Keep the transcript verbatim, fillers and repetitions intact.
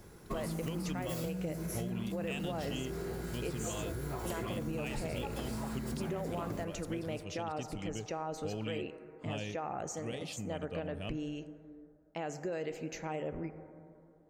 But if we try to make it what it was, it's not going to be okay. You don't want them to remake Jaws because Jaws was great as Jaws, and it's never going to be as good if you try to re